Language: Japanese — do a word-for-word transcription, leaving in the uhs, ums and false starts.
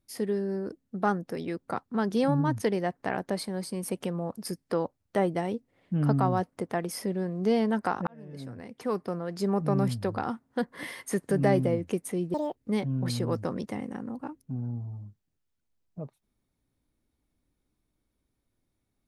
する番というか、まあ、祇園うん。祭りだったら私の親戚もずっと代々うん。関わってたりするんで、なんかえあるんでしょうね。ー、京都の地う元の人ん。がずっと代々受うん。け継いでるうね、お仕事ん。みたいなのが。うん。